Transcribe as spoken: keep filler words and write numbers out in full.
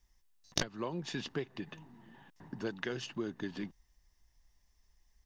have long suspected that ghost workers